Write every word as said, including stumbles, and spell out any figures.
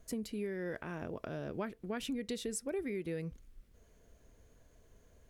listening to your uh, uh, wash, washing your dishes, whatever you're doing.